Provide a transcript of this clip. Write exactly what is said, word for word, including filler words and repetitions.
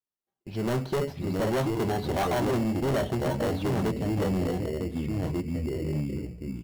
Je m'inquiète de savoir comment sera organisée la concertation avec les